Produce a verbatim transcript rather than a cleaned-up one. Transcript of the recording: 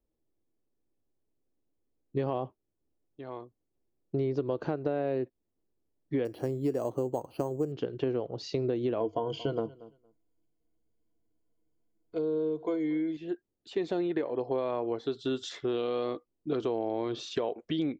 你好，你好。你怎么看待远程医疗和网上问诊这种新的医疗方式呢？呃，关于线线上医疗的话，我是支持那种小病